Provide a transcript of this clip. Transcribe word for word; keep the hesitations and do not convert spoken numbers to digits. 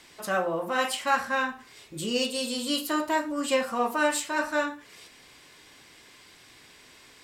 Całować, haha, dzidzi, dzidzi, co tak buzię chowasz, haha.